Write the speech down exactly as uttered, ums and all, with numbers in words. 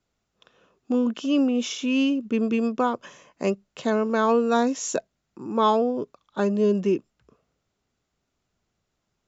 Mugi Meshi Bibimbap and Caramelized Maui Onion Dip